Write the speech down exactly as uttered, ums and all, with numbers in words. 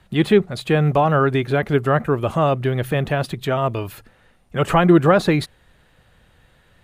You too. That's Jen Bonner, the executive director of the Hub, doing a fantastic job of, you know, trying to address a